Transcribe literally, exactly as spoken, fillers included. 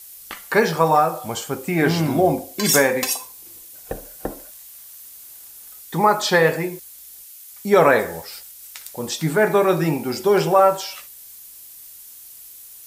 queijo ralado, umas fatias hum. de lombo ibérico, tomate cherry e orégãos. Quando estiver douradinho dos dois lados,